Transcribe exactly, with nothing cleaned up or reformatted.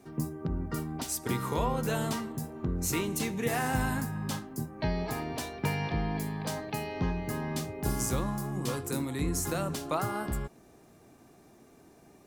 С приходом сентября золотом листопад